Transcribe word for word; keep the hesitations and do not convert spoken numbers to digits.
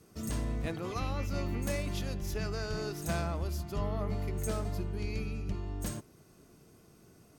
And the laws of nature tell us how a storm can come to be.